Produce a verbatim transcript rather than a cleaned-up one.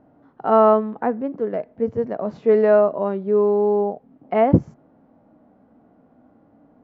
um I've been to like places like Australia or U_S